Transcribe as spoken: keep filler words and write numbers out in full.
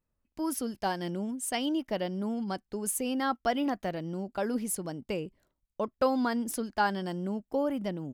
ಟಿಪ್ಪು ಸುಲ್ತಾನನು ಸೈನಿಕರನ್ನು ಮತ್ತು ಸೇನಾ ಪರಿಣತರನ್ನು ಕಳುಹಿಸುವಂತೆ ಒಟ್ಟೋಮನ್ ಸುಲ್ತಾನನನ್ನು ಕೋರಿದನು.